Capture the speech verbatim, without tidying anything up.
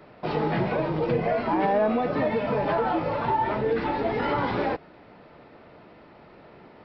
À la moitié de